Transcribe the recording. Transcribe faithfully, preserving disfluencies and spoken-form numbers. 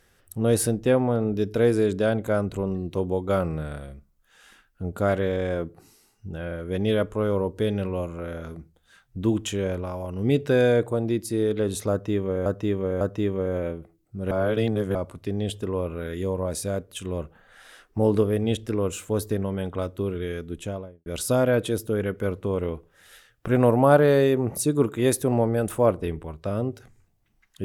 Noi suntem de treizeci de ani ca într-un tobogan în care venirea pro-europenilor duce la o anumită condiție legislativă, ativă, ativă, a putiniștilor, euroasiaticilor, moldoveniștilor și fostei nomenclaturi ducea la inversarea acestui repertoriu. Prin urmare, sigur că este un moment foarte important.